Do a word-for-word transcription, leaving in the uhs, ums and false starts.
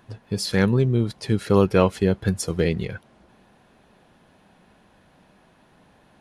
His family moved to Philadelphia, Pennsylvania.